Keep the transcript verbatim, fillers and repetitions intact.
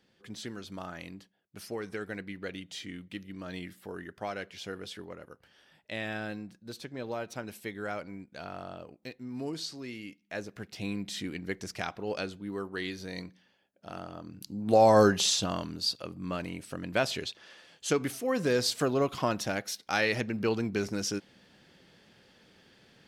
consumer's mind before they're going to be ready to give you money for your product, your service, or whatever. And this took me a lot of time to figure out, and uh, mostly as it pertained to Invictus Capital, as we were raising um, large sums of money from investors. So before this, for a little context, I had been building businesses.